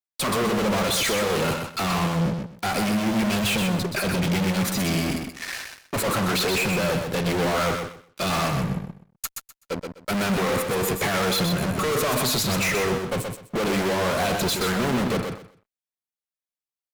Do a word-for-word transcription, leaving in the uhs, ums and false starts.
talk a little bit about Australia. Um, uh, you, you mentioned at the beginning of the of our conversation that, that you are um, a, a member of both the Paris and, and Perth offices. Not sure of whether you are at this very moment, but